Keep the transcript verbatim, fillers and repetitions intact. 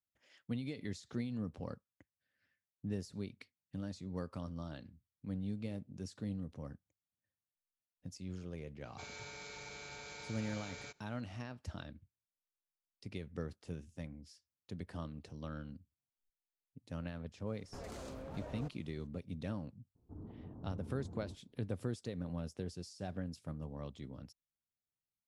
When you get your screen report this week, unless you work online, when you get the screen report, it's usually a job. So when you're like, I don't have time to give birth to the things, to become, to learn, you don't have a choice. You think you do, but you don't. Uh, the first question, the first statement was, there's a severance from the world you once.